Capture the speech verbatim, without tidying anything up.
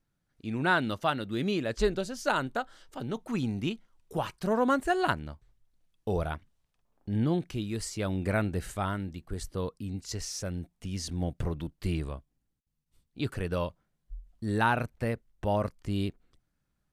In un anno fanno duemilacentosessanta, fanno quindi quattro romanzi all'anno. Ora, non che io sia un grande fan di questo incessantismo produttivo. Io credo l'arte porti